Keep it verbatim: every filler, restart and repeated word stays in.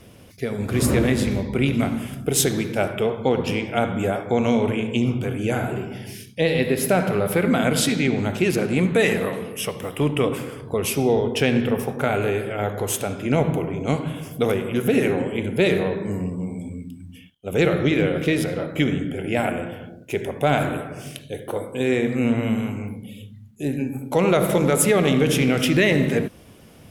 che un cristianesimo prima perseguitato oggi abbia onori imperiali. Ed è stato l'affermarsi di una Chiesa di impero, soprattutto col suo centro focale a Costantinopoli, no? Dove il vero, il vero, mh, la vera guida della Chiesa era più imperiale che papale. Ecco, e, mh, e, con la fondazione invece in Occidente